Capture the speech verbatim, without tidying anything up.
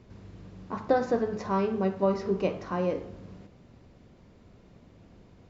after a certain time my voice would get tired